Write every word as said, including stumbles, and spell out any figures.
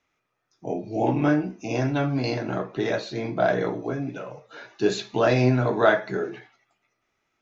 A woman and a man are passing by a window displaying a record.